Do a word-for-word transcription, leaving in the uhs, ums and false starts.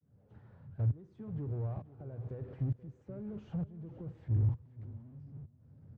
La blessure du roi à la tête lui fit seule changer de coiffure.